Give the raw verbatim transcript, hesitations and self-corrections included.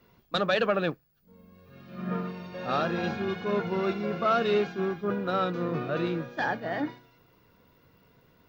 మనం బయటపడలేము. ఆరేసుకోబోయి బారేసుకున్నాను హరి. సాగర్